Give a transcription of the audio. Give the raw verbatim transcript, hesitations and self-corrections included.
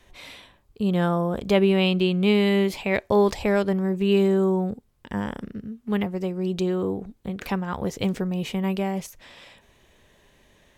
you know, W A N D News, Her- Old Herald and Review, um, whenever they redo and come out with information, I guess.